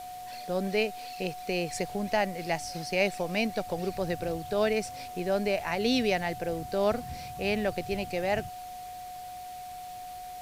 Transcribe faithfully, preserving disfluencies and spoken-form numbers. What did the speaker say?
donde este, se juntan las sociedades de fomentos con grupos de productores y donde alivian al productor en lo que tiene que ver